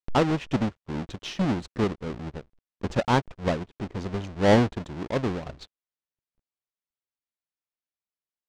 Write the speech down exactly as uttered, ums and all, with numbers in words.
I wish to be free to choose good or evil, but to act right because it is wrong to do otherwise.